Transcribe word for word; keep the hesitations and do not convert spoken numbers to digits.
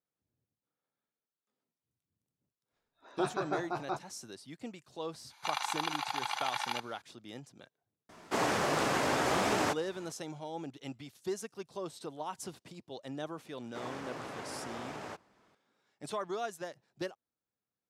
Those who are married can attest to this. You can be close proximity to your spouse and never actually be intimate. You can live in the same home and, and be physically close to lots of people and never feel known, never feel seen. And so I realized that, that